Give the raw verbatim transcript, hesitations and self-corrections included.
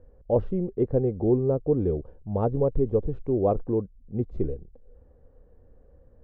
অসীম এখানে গোল না করলেও মাঝমাঠে যথেষ্ট ওয়ার্কলোড নিচ্ছিলেন।